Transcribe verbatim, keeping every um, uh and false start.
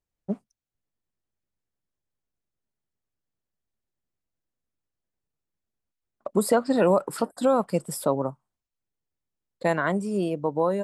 بصي، اكتر الو- فترة كانت الثورة. كان عندي بابايا